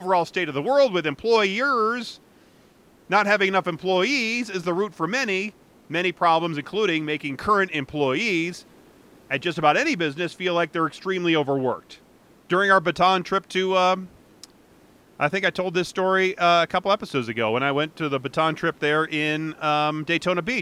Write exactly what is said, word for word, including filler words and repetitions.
overall state of the world with employers not having enough employees is the root for many, many problems, including making current employees at just about any business feel like they're extremely overworked. During our Bataan trip to, um, I think I told this story uh, a couple episodes ago when I went to the Bataan trip there in um, Daytona Beach.